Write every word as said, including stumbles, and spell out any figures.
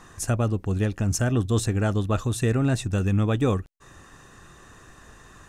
Sábado podría alcanzar los doce grados bajo cero en la ciudad de Nueva York.